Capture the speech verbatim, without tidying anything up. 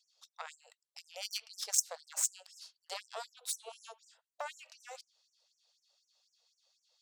ein allmähliches Verlassen der Eurozone, beide gleich